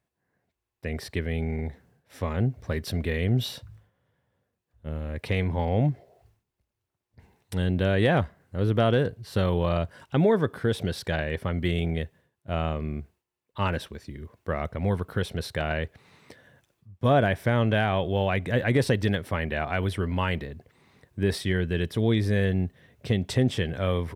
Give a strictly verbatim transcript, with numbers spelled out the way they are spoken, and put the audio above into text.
Thanksgiving fun, played some games, uh, came home, and uh, yeah, that was about it. So uh, I'm more of a Christmas guy, if I'm being um, honest with you, Brock. I'm more of a Christmas guy. But I found out, well, I, I guess I didn't find out. I was reminded this year that it's always in contention of